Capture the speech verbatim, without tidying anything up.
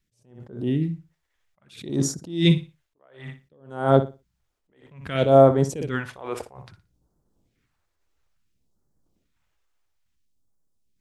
sempre ali. Acho que é isso que vai tornar um cara vencedor no final das contas.